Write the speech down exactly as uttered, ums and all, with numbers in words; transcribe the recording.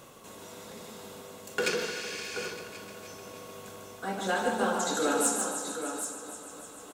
I plan the path to grasp.